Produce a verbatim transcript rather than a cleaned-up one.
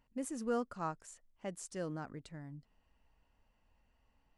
Missus Wilcox had still not returned.